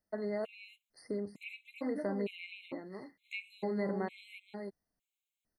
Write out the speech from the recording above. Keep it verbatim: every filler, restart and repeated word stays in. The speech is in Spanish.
En realidad, sí, con mi familia, ¿no? Un hermano